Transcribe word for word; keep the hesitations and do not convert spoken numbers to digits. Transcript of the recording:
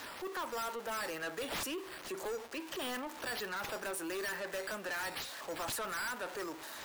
O tablado da Arena Bercy ficou pequeno para a ginasta brasileira Rebeca Andrade, ovacionada pelo